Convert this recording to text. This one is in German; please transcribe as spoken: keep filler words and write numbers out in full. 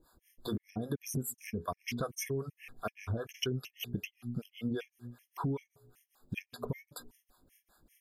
Die Gemeinde besitzt eine Bahnstation, eine halbstündlich betriebene Linie Chur-Lippstadt.